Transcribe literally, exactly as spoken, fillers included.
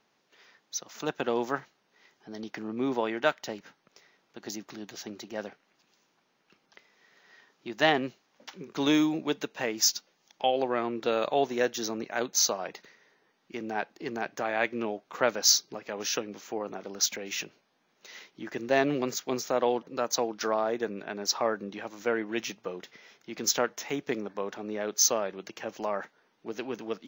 So flip it over, and then you can remove all your duct tape because you've glued the thing together. You then glue with the paste all around uh, all the edges on the outside in that in that diagonal crevice like I was showing before in that illustration. You can then, once once that all that's all dried and, and is hardened, you have a very rigid boat. You can start taping the boat on the outside with the Kevlar with it with with